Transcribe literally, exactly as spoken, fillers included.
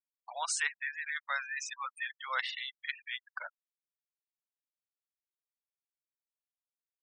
Com certeza ele vai fazer esse roteiro que eu achei perfeito, cara.